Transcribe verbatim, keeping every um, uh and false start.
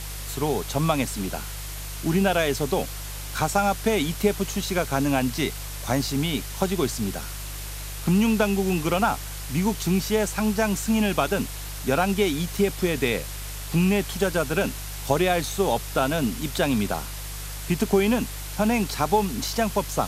것으로 전망했습니다. 우리나라에서도 가상화폐 이티에프 출시가 가능한지 관심이 커지고 있습니다. 금융당국은 그러나 미국 증시의 상장 승인을 받은 열한 개 이티에프에 대해 국내 투자자들은 거래할 수 없다는 입장입니다. 비트코인은 현행 자본시장법상